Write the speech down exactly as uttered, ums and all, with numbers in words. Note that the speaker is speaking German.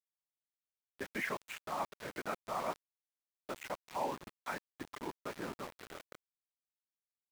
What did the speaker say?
Der Bischof starb, der benannt war, dass Schaffhausen einst im Kloster Hirndorf gehörte.